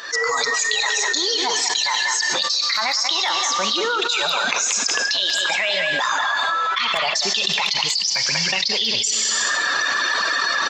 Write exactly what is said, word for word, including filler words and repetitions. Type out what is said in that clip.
Scored Skittles, evil Skittles. Which color Skittles will you choose? Taste the rainbow. Alright, X, we get you back to business by bringing you back to the eighties.